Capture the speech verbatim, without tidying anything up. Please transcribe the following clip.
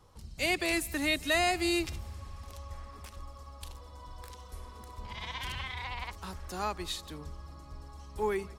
Ich bin's, der Hirt Levi. Ah, da bist du. Ui,